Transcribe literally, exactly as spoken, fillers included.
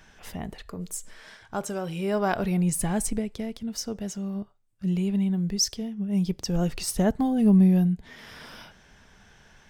Enfin, er komt altijd wel heel wat organisatie bij kijken of zo, bij zo'n leven in een busje. En je hebt wel even tijd nodig om je een,